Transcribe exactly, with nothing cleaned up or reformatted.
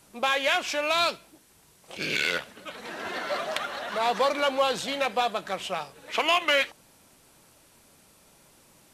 בעיה שלה. נעבור למואזין הבא בבקשה. שלום.